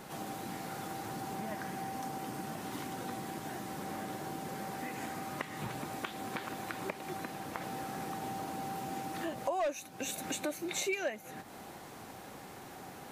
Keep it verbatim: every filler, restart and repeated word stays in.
О, что, что, что случилось?